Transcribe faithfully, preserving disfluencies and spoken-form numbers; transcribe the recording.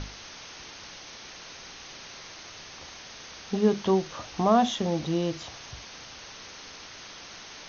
ютуб маша медведь